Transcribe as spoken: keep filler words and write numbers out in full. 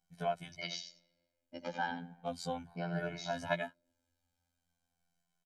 تبعتيلي. ماشي اتفقنا. خلصان. يلا يا باشا. عايز حاجة؟